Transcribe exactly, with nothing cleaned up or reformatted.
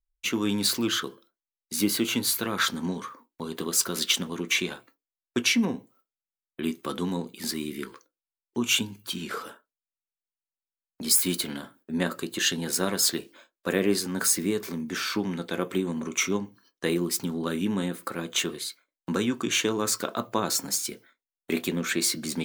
Чего и не слышал. Здесь очень страшно, Мур, у этого сказочного ручья. Почему? Лид подумал и заявил. Очень тихо. Действительно, в мягкой тишине зарослей, прорезанных светлым, бесшумно-торопливым ручьем, таилась неуловимая вкрадчивость, баюкающая ласка опасности, прикинувшаяся безмятежной